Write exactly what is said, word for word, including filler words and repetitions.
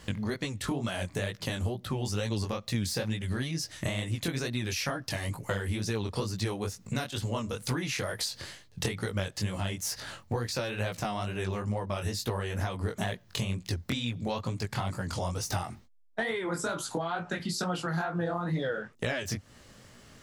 gripping tool mat that can hold tools at angles of up to seventy degrees. And he took his idea to Shark Tank, where he was able to close the deal with not just one, but three sharks to take GripMat to new heights. We're excited to have Tom on today to learn more about his story and how GripMat came to be. Welcome to Conquering Columbus, Tom. Hey, what's up, squad? Thank you so much for having me on here. Yeah, it's